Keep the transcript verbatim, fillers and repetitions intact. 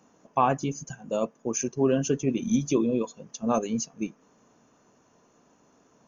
巴基斯坦的普什图人社区里依旧拥有很强大的影响力。